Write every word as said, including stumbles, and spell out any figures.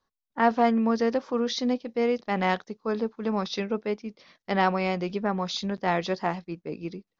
اولین مدل فروش اینه که برید و نقدی کل پول ماشین رو بدید به نمایندگی و ماشین رو درجا تحویل بگیرید.